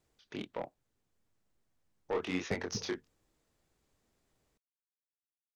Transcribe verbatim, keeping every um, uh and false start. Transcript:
people? Or do you think it's too